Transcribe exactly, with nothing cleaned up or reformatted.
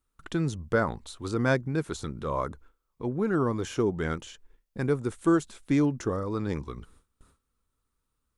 Buckton's Bounce was a magnificent dog, a winner on the show bench, and of the first field trial in England.